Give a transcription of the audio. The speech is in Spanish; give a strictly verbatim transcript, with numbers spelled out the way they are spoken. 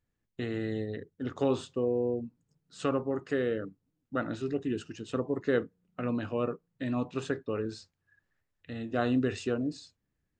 eh, el costo solo porque, bueno, eso es lo que yo escuché, solo porque a lo mejor en otros sectores eh, ya hay inversiones